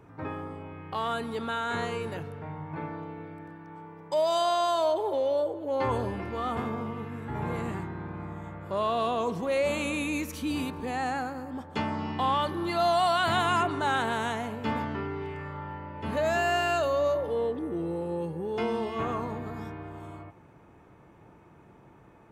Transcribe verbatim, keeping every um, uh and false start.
on your mind. Oh, oh, oh, oh, yeah. Always keep him on your mind. Oh, oh, oh, oh.